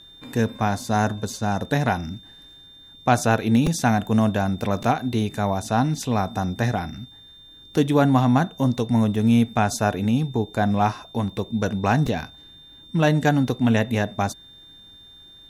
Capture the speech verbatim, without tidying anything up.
ke Pasar Besar Tehran. Pasar ini sangat kuno dan terletak di kawasan selatan Tehran. Tujuan Muhammad untuk mengunjungi pasar ini bukanlah untuk berbelanja, melainkan untuk melihat-lihat pasar.